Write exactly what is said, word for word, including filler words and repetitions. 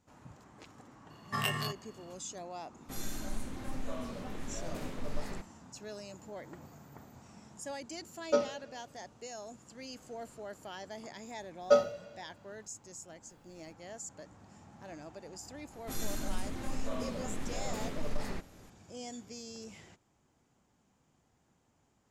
hopefully people will show up. So it's really important. So I did find out about that bill, three four four five. I, I had it all backwards, dyslexic me, I guess, but I don't know. But it was three four four five. It was dead in the